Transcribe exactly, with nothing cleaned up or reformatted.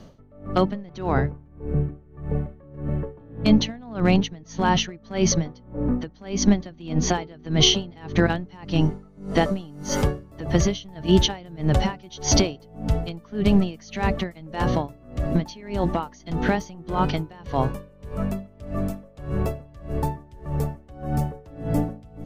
Open the door. Internal arrangement slash replacement, the placement of the inside of the machine after unpacking, that means, the position of each item in the packaged state, including the extractor and baffle, material box and pressing block and baffle.